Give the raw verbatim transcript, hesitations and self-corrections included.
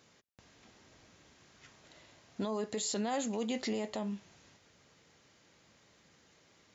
Новый персонаж будет летом.